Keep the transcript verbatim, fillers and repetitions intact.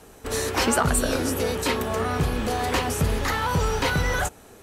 She's awesome.